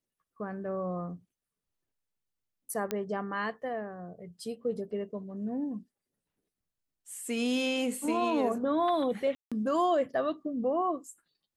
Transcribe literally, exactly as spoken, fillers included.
Cuando, sabe, ya mata el chico y yo quedé como, no, Sí, sí, no, es- no, te no, estaba con vos.